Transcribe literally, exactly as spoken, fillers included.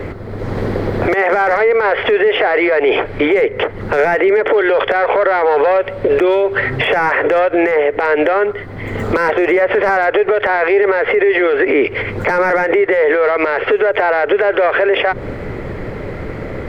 محورهای مسدود شریانی: یک، قدیم پلختر خرم‌آباد. دو، شهداد نهبندان. محدودیت تردد با تغییر مسیر جزئی: کمربندی دهلورا مسدود و تردد از داخل شهر